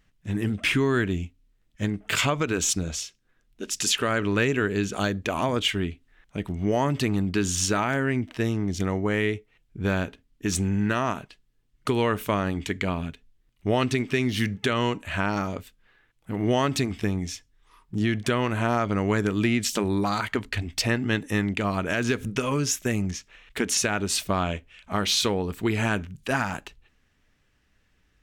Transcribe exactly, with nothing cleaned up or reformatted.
and impurity and covetousness that's described later is idolatry, like wanting and desiring things in a way that is not glorifying to God, wanting things you don't have, and wanting things you don't have in a way that leads to lack of contentment in God, as if those things could satisfy our soul. If we had that,